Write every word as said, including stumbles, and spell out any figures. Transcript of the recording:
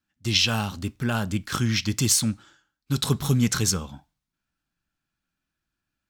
Des jarres, des plats, des cruches, des tessons, notre premier trésor.